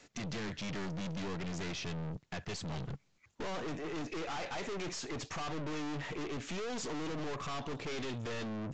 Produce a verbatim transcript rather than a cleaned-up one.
did Derek Jeter leave the organization at this moment? Well, it, it, it, I, I think it's it's probably, it, it feels a little more complicated than